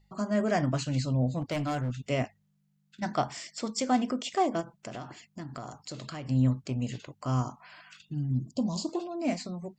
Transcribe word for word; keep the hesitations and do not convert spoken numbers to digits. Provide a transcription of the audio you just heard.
わかんないぐらいの場所にその本店があるんで、なんか、そっち側に行く機会があったら、なんか、ちょっと帰りに寄ってみるとか、うん。でも、あそこのね、その北